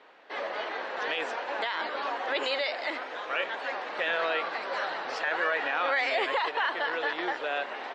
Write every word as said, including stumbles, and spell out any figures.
It's amazing. Yeah, we need it. Right? Kind of like, just have it right now. Right. I mean, I could, I could really use that.